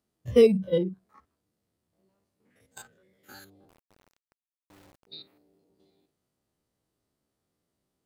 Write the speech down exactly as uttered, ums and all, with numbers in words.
Poo poo.